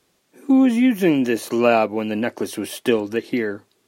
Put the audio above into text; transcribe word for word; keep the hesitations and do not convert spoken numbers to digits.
Who was using this lab when the necklace was still here?